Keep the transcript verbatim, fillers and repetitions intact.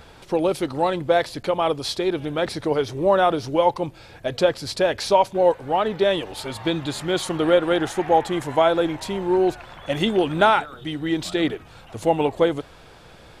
Prolific running backs to come out of the state of New Mexico has worn out his welcome at Texas Tech. Sophomore Ronnie Daniels has been dismissed from the Red Raiders football team for violating team rules, and he will not be reinstated. The former La Cueva